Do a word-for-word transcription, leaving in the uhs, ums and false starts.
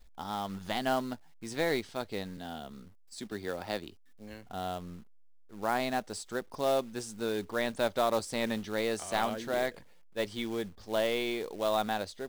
Um, Venom. He's very fucking um, superhero heavy. Yeah. Um, Ryan at the Strip Club. This is the Grand Theft Auto San Andreas soundtrack uh, yeah. that he would play while I'm at a strip